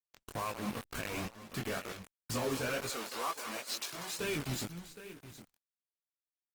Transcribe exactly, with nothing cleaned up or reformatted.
problem of pain together. As always, that episode drops next Tuesday.